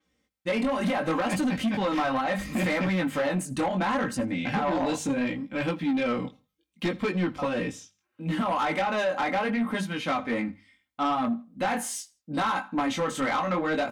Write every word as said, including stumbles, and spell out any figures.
They don't, yeah, the rest of the people in my life, family and friends, don't matter to me. I hope you're listening, and I hope you know. Get put in your place. No, I gotta, I gotta do Christmas shopping. Um, that's not my short story. I don't know where that